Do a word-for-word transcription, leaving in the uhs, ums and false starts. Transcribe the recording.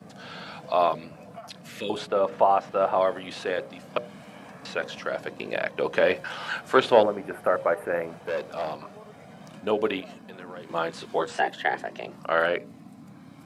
um, FOSTA, FOSTA, however you say it, the Sex Trafficking Act, okay? First of all, let me just start by saying that um, nobody in their right mind supports sex trafficking, all right?